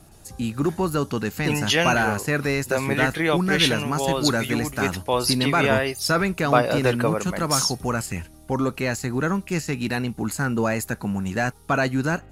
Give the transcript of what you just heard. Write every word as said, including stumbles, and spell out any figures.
y grupos de autodefensa general, para hacer de esta ciudad una de las más seguras del estado. Sin embargo, saben que aún tienen mucho trabajo por hacer, por lo que aseguraron que seguirán impulsando a esta comunidad para ayudar